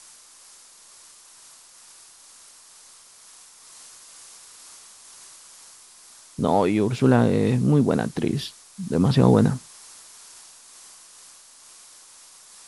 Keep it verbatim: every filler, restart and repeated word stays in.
No, y Úrsula es muy buena actriz, demasiado buena.